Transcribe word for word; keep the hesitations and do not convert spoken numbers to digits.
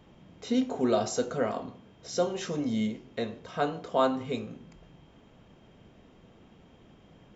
T Kulasekaram, Sng Choon Yee and Tan Thuan Heng.